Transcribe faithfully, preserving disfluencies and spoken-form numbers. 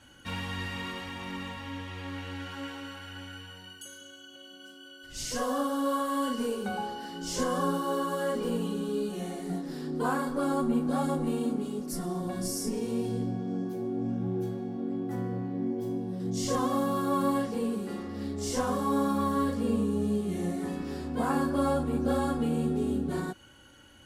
Surely, surely, yeah. Wá gbọ́ mi, gbọ́ mi nítòsí. Surely, surely, yeah. Wá gbọ́ mi, gbọ́ mi.